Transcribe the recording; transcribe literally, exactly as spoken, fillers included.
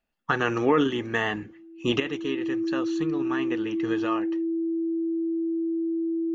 An unworldly man, he dedicated himself single-mindedly to his art.